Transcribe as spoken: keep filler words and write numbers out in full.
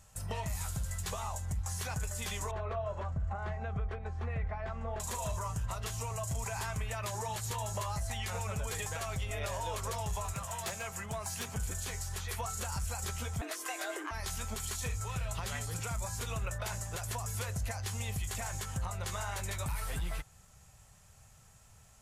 Bow, slap it till he roll over. I ain't never been a snake, I am no cobra. I just roll up all the ammy, I don't roll sober. I see you rolling with your doggy in an old Rover. And everyone slipping for chicks. Fuck that, I slap the clip in the stick. I ain't slipping for shit. I used to drive, I'm still on the back. Like fuck feds, catch me if you can. I'm the man, nigga. And you can